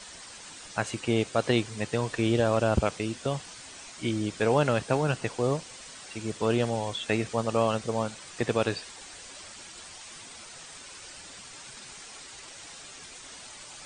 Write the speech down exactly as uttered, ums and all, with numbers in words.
Así que Patrick, me tengo que ir ahora rapidito. Y, pero bueno, está bueno este juego. Así que podríamos seguir jugándolo en otro momento. ¿Qué te parece?